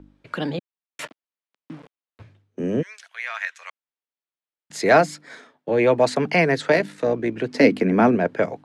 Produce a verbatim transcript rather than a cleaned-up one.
ekonomi. Mm, och jag heter Sias och jobbar som enhetschef för biblioteken i Malmö på